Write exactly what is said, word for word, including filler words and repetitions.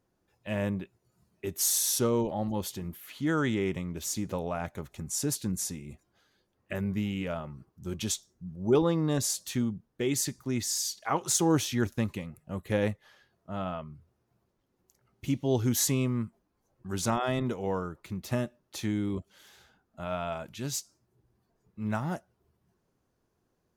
And it's so almost infuriating to see the lack of consistency and the um, the just willingness to basically outsource your thinking. Okay, um, people who seem resigned or content to uh, just not